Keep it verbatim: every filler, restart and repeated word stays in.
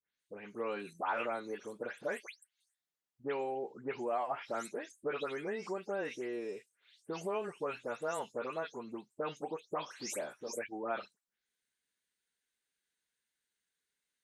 por ejemplo, el Valorant y el Counter-Strike, yo, yo jugaba bastante, pero también me di cuenta de que son juegos los cuales te hacen adoptar una conducta un poco tóxica sobre jugar.